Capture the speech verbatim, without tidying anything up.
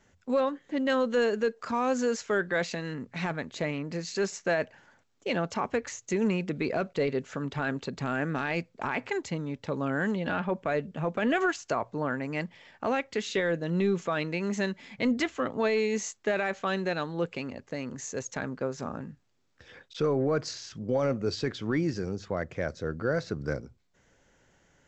Well, no, the the causes for aggression haven't changed. It's just that, you know, topics do need to be updated from time to time. I I continue to learn. You know, I hope I hope I never stop learning, and I like to share the new findings and in different ways that I find that I'm looking at things as time goes on. So what's one of the six reasons why cats are aggressive then?